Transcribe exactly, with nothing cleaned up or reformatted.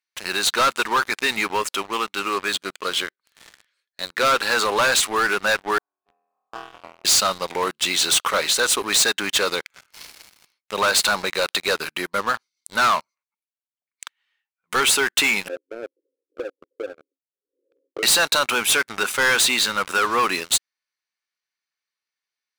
It is God that worketh in you both to will and to do of his good pleasure. And God has a last word, and that word is his Son, the Lord Jesus Christ. That's what we said to each other the last time we got together. Do you remember? Now, verse thirteen. They sent unto him certain of the Pharisees and of the Herodians,